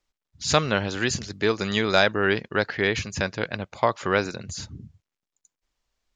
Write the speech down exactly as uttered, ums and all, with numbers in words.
Sumner has recently built a new library, recreation center, and a park for residents.